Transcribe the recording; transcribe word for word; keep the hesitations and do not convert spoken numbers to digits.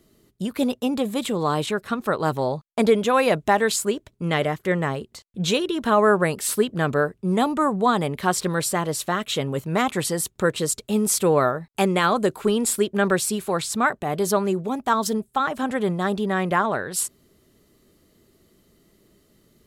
You can individualize your comfort level and enjoy a better sleep night after night. J D Power ranks Sleep Number number one in customer satisfaction with mattresses purchased in-store. And now the Queen Sleep Number C four Smart Bed is only one thousand five hundred ninety-nine dollars.